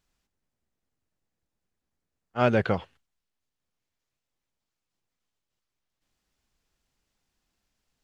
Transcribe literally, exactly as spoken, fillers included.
Ah, d'accord.